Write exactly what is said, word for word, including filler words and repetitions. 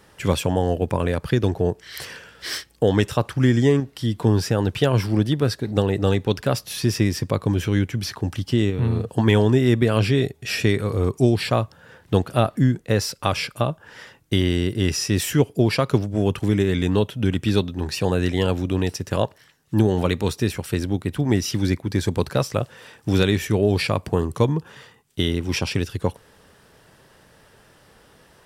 tu vas sûrement en reparler après. Donc, on, on mettra tous les liens qui concernent Pierre, je vous le dis, parce que dans les, dans les podcasts, tu sais, c'est, c'est pas comme sur YouTube, c'est compliqué. Mmh. Euh, mais on est hébergé chez euh, Ocha, donc A U S H A. Et, et c'est sur Ocha que vous pouvez retrouver les, les notes de l'épisode. Donc, si on a des liens à vous donner, et cetera, nous, on va les poster sur Facebook et tout. Mais si vous écoutez ce podcast-là, vous allez sur ocha point com et vous cherchez les tricorps.